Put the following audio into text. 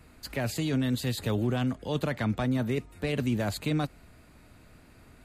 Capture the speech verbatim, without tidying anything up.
castellonenses que auguran otra campaña de pérdidas. ¿Qué más